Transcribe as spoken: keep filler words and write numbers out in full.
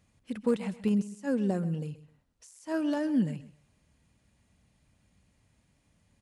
It would have been so lonely, so lonely.